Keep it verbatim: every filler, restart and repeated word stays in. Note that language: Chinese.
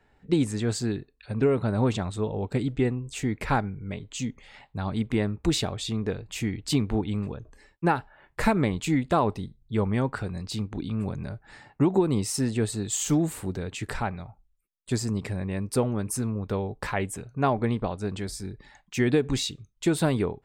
例子就是很多人可能会想说，我可以一边去看美剧，然后一边不小心的去进步英文。那看美剧到底有没有可能进步英文呢？如果你是就是舒服的去看哦，就是你可能连中文字幕都开着，那我跟你保证就是绝对不行。就算有